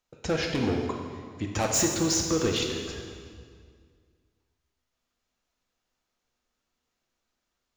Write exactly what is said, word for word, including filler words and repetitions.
Stimmung, wie Tacitus berichtet.